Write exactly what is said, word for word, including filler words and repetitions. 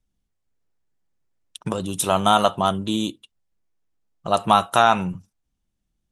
Baju celana, alat mandi, alat makan.